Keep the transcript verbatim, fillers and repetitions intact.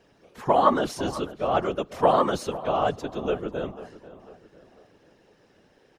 promises of God or the promise of God to deliver them.